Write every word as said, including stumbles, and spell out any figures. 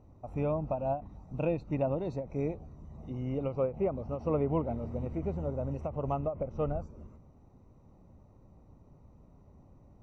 Para respiradores, ya que, y os lo decíamos, no solo divulgan los beneficios, sino que también está formando a personas